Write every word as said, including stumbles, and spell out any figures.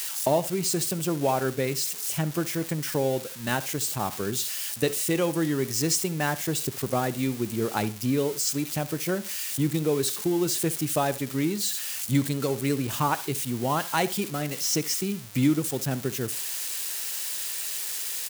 All three systems are water-based, temperature-controlled mattress toppers that fit over your existing mattress to provide you with your ideal sleep temperature. You can go as cool as fifty-five degrees. You can go really hot if you want. I keep mine at sixty, beautiful temperature.